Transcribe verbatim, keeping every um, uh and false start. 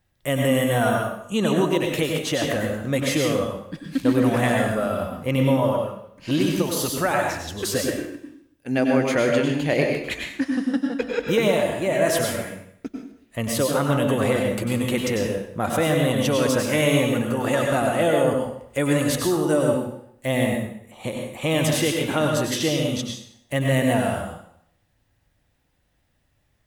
And then, uh, you know, we'll get a cake checker to make sure that we don't have uh, any more lethal surprises, we'll say. No more Trojan cake? Yeah, yeah, that's right. And so I'm going to go ahead and communicate to my family and Joyce, like, hey, I'm going to go help out Arrow. Everything's cool, though. And ha- hands are shaking, hugs exchanged. And then, uh,